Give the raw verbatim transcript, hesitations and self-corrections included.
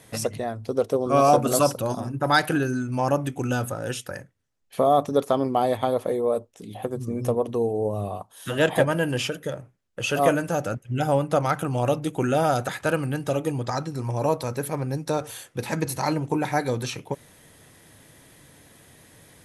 نفسك يعني، تقدر تقوم اه، آه، بنفسك بالظبط. بنفسك اه اه. انت معاك المهارات دي كلها فقشطه يعني. فتقدر تتعامل مع اي حاجة في اي وقت، الحتة ان انت م-م. برضو آه، ده غير ح- كمان ان الشركه الشركه اللي اه انت هتقدم لها وانت معاك المهارات دي كلها هتحترم ان انت راجل متعدد المهارات، وهتفهم ان انت بتحب تتعلم كل حاجه، وده شيء كويس.